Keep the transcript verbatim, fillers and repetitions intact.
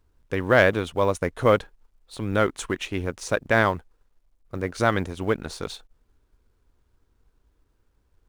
They read, as well as they could, some notes which he had set down, and examined his witnesses.